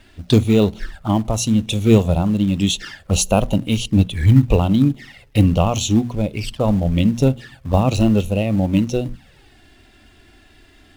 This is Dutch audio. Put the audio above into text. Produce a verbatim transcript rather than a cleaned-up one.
te veel aanpassingen, te veel veranderingen. Dus we starten echt met hun planning en daar zoeken wij echt wel momenten. Waar zijn er vrije momenten?